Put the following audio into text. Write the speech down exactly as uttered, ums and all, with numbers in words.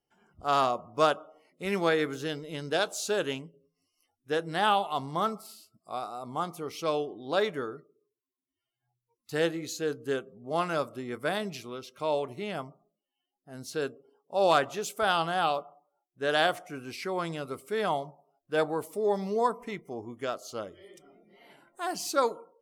Uh, but anyway, it was in, in that setting that now a month, uh, a month or so later, Teddy said that one of the evangelists called him and said, "Oh, I just found out that after the showing of the film, there were four more people who got saved." And so